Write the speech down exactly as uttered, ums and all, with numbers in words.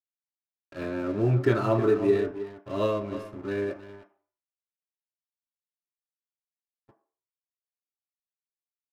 آآ ممكن عمرو دياب، آه من الثنائي.